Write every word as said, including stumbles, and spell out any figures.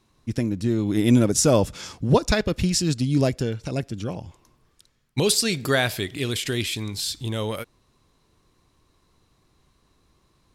thing to do in and of itself. What type of pieces do you like to like to draw? Mostly graphic illustrations, you know.